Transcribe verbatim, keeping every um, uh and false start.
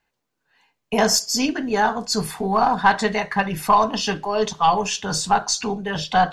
Erst sieben Jahre zuvor hatte der kalifornische Goldrausch das Wachstum der Stadt